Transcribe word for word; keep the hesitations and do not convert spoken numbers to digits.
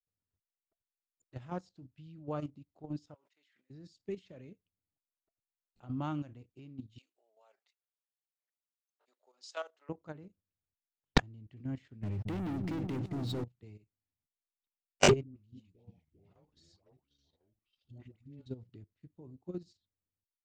there has to be wide consultation, especially among the N G O world. You consult locally and internationally. Then you get the views of the N G O house and views of the people, because